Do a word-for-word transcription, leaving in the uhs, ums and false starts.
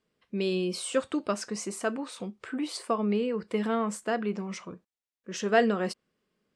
mais surtout parce que ses sabots sont plus formés au terrain instable et dangereux. Le cheval n'aurait